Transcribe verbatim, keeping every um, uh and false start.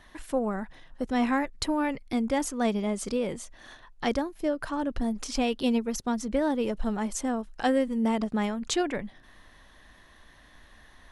For, with my heart torn and desolated as it is, I don't feel called upon to take any responsibility upon myself other than that of my own children.